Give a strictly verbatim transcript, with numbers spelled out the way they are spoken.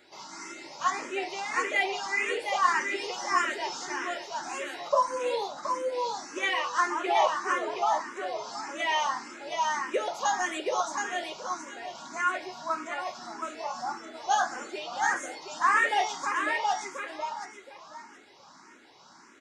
Cool. Cool. Yeah, and you're, and you're good. Yeah, yeah. You're totally, you're totally confident. Now I just wonder. Well, genius. And let's press